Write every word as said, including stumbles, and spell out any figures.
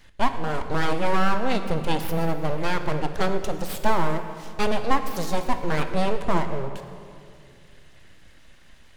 That might lie you all week in case none of them happen to come to the store, and it looks as if it might be important.